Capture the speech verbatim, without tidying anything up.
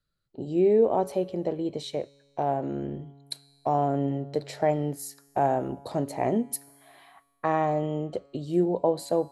You are taking the leadership um, on the trends um, content, and you will also